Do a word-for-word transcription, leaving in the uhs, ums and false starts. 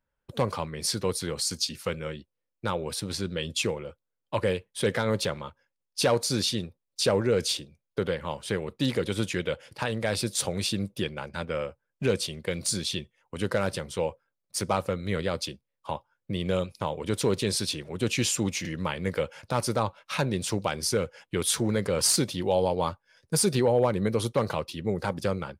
段考每次都只有十几分而已，那我是不是没救了 ？OK， 所以刚刚有讲嘛，教自信、教热情，对不对？齁，所以我第一个就是觉得他应该是重新点燃他的热情跟自信，我就跟他讲说，十八分没有要紧，好，你呢？好，我就做一件事情，我就去书局买那个，大家知道翰林出版社有出那个试题哇哇哇，那试题哇哇哇里面都是段考题目，它比较难，